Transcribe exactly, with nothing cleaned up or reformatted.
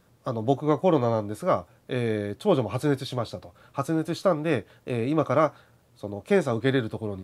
あの僕がコロナなんですが、えー、長女も発熱しましたと。発熱したんで、えー、今からその検査を受けれるところに